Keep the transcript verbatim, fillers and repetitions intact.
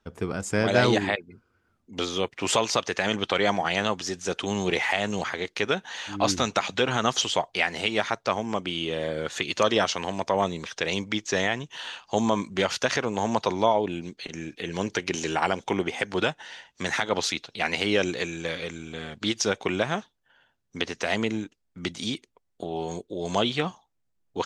بتبقى ولا سادة اي و... حاجه. بالظبط، وصلصه بتتعمل بطريقه معينه وبزيت زيتون وريحان وحاجات كده. مم. اصلا تحضيرها نفسه صعب يعني. هي حتى هم بي في ايطاليا، عشان هم طبعا مخترعين بيتزا يعني. هم بيفتخروا ان هم طلعوا الم- ال- المنتج اللي العالم كله بيحبه ده من حاجه بسيطه يعني. هي ال- ال- البيتزا كلها بتتعمل بدقيق و- وميه